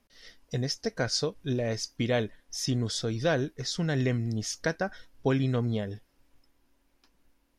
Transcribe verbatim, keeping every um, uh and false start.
En este caso, la espiral sinusoidal es una lemniscata polinomial.